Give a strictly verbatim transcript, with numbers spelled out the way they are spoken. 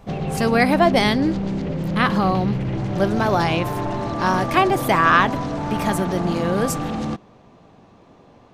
So where have I been? At home, living my life. Uh, kind of sad because of the news.